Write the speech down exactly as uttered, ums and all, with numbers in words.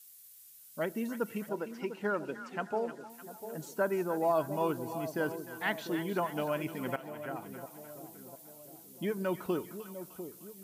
Right? These are the people that take care of the temple and study the law of Moses. And he says, actually, you don't know anything about my job. You have no clue.